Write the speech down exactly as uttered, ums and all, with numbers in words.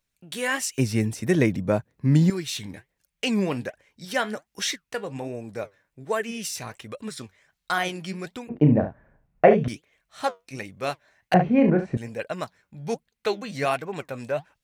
gas ꯑꯦꯖꯦꯟꯁꯤꯗ ꯂꯩꯔꯤꯕ ꯃꯤꯑꯣꯏꯁꯤꯡꯅ ꯑꯩꯉꯣꯟꯗ ꯌꯥꯝꯅ ꯎꯁꯤꯠꯇꯕ ꯃꯑꯣꯡꯗ ꯋꯥꯔꯤ ꯁꯥꯈꯤꯕ ꯑꯃꯁꯨꯡ ꯑꯥꯏꯟꯒꯤ ꯃꯇꯨꯡ ꯏꯟꯅ ꯑꯩꯒꯤ ꯍꯛ ꯂꯩꯕ ꯑꯍꯦꯟꯕ ꯁꯤꯂꯤꯟꯗꯔ ꯑꯃ ꯕꯨꯛ ꯇꯧꯕ ꯌꯥꯗꯕ ꯃꯇꯝꯗ